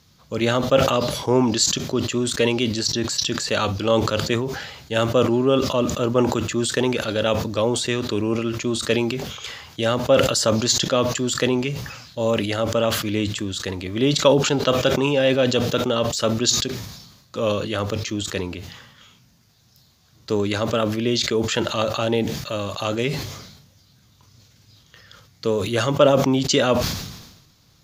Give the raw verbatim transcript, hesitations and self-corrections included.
और यहाँ पर आप होम डिस्ट्रिक्ट को चूज़ करेंगे जिस डिस्ट्रिक्ट से आप बिलोंग करते हो। यहाँ पर रूरल और अर्बन को चूज़ करेंगे। अगर आप गांव से हो तो रूरल चूज़ करेंगे। यहाँ पर सब डिस्ट्रिक्ट आप चूज़ करेंगे और यहाँ पर आप विलेज चूज़ करेंगे। विलेज का ऑप्शन तब तक नहीं आएगा जब तक ना आप सब डिस्ट्रिक्ट यहाँ पर चूज़ करेंगे। तो यहाँ पर आप विलेज के ऑप्शन आ, आने आ, आ गए। तो यहाँ पर आप नीचे आप